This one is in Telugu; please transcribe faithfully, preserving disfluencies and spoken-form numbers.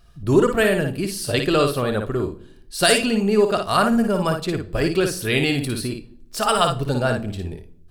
దూర ప్రయాణానికి సైకిల్ అవసరమైనప్పుడు సైక్లింగ్ని ఒక ఆనందంగా మార్చే బైక్ల శ్రేణిని చూసి చాలా అద్భుతంగా అనిపించింది.